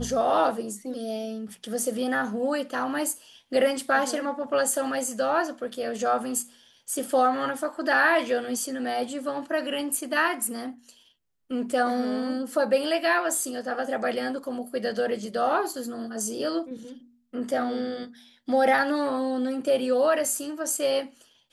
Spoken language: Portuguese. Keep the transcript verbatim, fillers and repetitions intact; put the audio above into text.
jovens, é, que você via na rua e tal, mas grande parte era Aham. uma população mais idosa, porque os jovens se formam na faculdade ou no ensino médio e vão para grandes cidades, né? Aham. Então, foi bem legal, assim. Eu estava trabalhando como cuidadora de idosos num asilo. Uhum. Então, Sim. morar no, no interior, assim, você